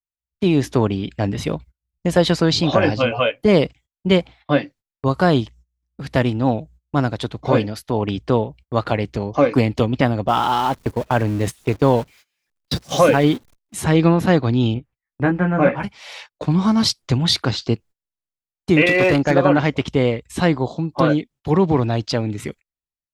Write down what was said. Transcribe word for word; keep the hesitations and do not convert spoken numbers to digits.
っていうストーリーなんですよ。で、最初そういうシーンから始まって、で、はい、若い二人の、まあなんかちょっと恋のストーリーと、別れと復縁とみたいなのがバーってこうあるんですけど、ちょっとさい、はい、最後の最後に、だんだんだんだん、はい、あれこの話ってもしかしてっていうちょっと展開がだんだん入ってきて、えー、最後本当にボロボロ泣いちゃうんですよ。